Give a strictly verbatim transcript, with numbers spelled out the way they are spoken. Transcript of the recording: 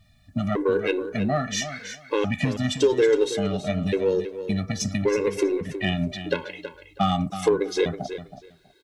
November and, and March, uh, because they're still there in the soil and they will, you know, put something run out of food and die, um, for example.